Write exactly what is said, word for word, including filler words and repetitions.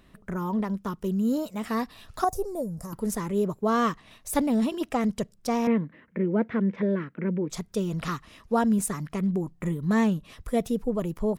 ร้องดังต่อไปนี้นะคะข้อที่หนึ่งค่ะคุณสารีบอกว่าเสนอให้มีการจดแจ้งหรือว่าทำฉลากระบุชัดเจนค่ะว่ามีสารกันบูดหรือไม่เพื่อที่ผู้บริโภค